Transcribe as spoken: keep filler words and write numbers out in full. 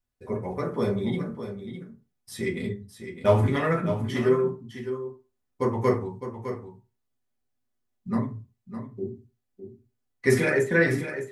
De cuerpo a cuerpo, de milímetro, de milímetro. Sí, sí. La última no era como un cuchillo, cuchillo cuerpo a cuerpo, cuerpo a cuerpo. ¿No? ¿No? Que es que la, es que la, es que la, es